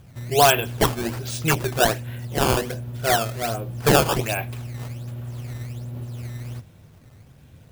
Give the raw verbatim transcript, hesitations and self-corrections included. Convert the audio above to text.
line of sneak attack on uh, uh, production act.